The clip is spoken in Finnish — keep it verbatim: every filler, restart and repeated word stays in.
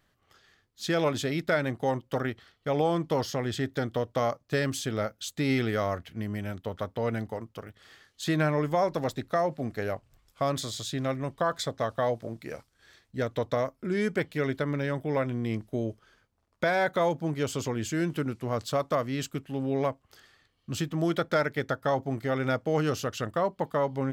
Siellä oli se itäinen konttori ja Lontoossa oli sitten tota Thamesillä Steelyard-niminen tota toinen konttori. Siinähän oli valtavasti kaupunkeja Hansassa, siinä oli noin kaksisataa kaupunkia. Ja tota, Lübeck oli tämmöinen jonkunlainen niin kuin pääkaupunki, jossa se oli syntynyt tuhatsataviisikymmentäluvulla. No sitten muita tärkeitä kaupunkia oli nämä Pohjois-Saksan kauppakaupungit,